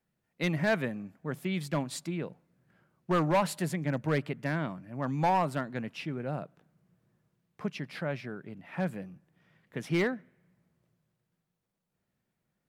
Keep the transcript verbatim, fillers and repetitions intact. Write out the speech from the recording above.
In heaven, where thieves don't steal, where rust isn't going to break it down, and where moths aren't going to chew it up. Put your treasure in heaven, because here,